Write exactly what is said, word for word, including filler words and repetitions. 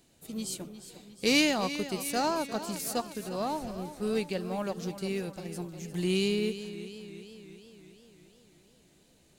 Finition. Et à côté de ça, quand ils sortent dehors, on peut également leur jeter euh, par exemple du blé,